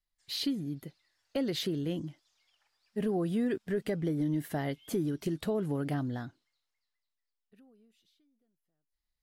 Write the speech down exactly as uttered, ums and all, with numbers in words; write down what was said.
Kid eller killing. Rådjur brukar bli ungefär tio till tolv år gamla.